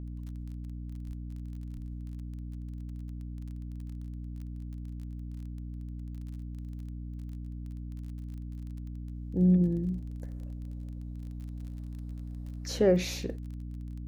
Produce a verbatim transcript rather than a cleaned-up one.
嗯，确实。